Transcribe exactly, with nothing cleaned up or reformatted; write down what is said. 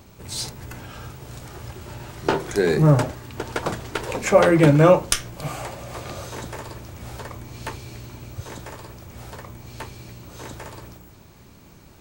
Okay. No. Try her again now.